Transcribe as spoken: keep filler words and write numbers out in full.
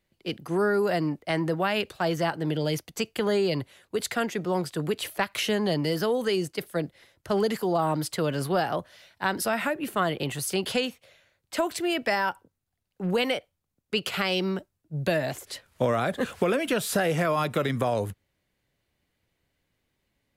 it grew and, and the way it plays out in the Middle East particularly, and which country belongs to which faction, and there's all these different political arms to it as well. Um, so I hope you find it interesting. Keith, talk to me about when it became birthed. All right. Well, let me just say how I got involved.